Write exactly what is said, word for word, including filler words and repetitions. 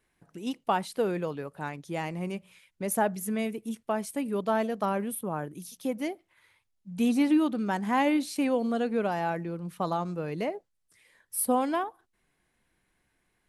İlk başta öyle oluyor kanki. Yani hani mesela bizim evde ilk başta Yoda ile Darius vardı. İki kedi, deliriyordum ben. Her şeyi onlara göre ayarlıyorum falan böyle. Sonra